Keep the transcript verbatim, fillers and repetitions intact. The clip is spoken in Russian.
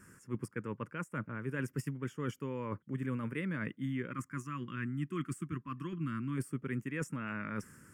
с выпуска этого подкаста. Виталий, спасибо большое, что уделил нам время и рассказал не только супер подробно, но и супер интересно.